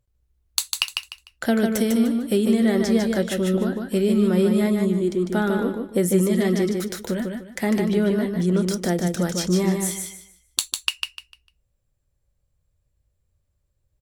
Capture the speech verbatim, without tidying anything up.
Karoti emwe eyine erangi ya kacungwa eri enyuma y'enyaanya ibiri mpango ezine erangi erikutukura kandi byona biine otutaagi twa kinyaatsi.